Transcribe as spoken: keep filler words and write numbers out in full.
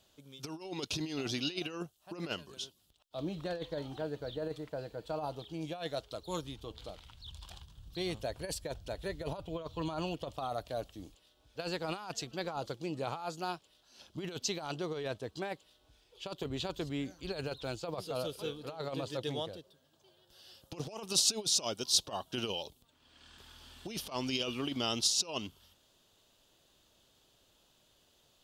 The Roma community leader remembers. A mi gyerekeink, ezek a gyerekek, ezek a családok mind jajgattak, ordítottak, féltek, reszkedtek, reggel hat órakor már nótapára keltünk. De ezek a nácik megálltak minden háznál, büdös cigán dögöljetek meg, stb. stb. Illetlen szavakkal rágalmaztak minket. But what of the suicide that sparked it all? We found the elderly man's son.